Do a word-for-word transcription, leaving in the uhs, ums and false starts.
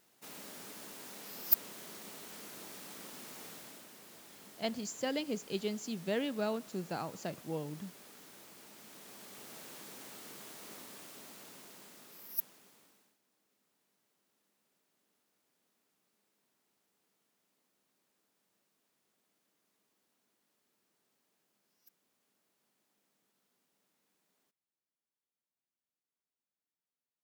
And he's selling his agency very well to the outside world.